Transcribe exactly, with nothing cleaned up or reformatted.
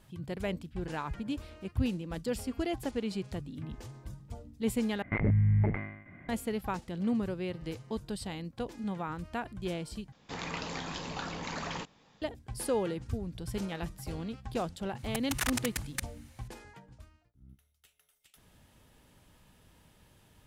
interventi più rapidi e quindi maggior sicurezza per i cittadini. Le segnalazioni devono essere fatte al numero verde ottocento novanta dieci sole punto segnalazioni chiocciola enel punto it.